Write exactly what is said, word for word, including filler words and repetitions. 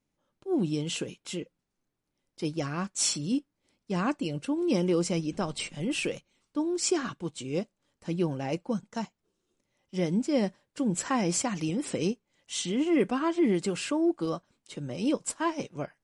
不饮水至。这牙齐，崖顶中年留下一道泉水，冬夏不绝，他用来灌溉。人家种菜下磷肥，十日八日就收割，却没有菜味儿。